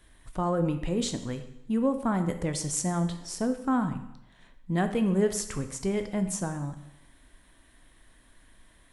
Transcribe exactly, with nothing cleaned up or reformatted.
Follow me patiently, you will find that there's a sound so fine, nothing lives twixt it and silence.